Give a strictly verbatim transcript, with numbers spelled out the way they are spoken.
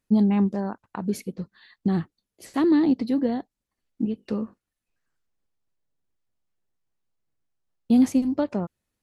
nempel abis gitu. Nah, sama itu juga gitu. Yang simple tuh.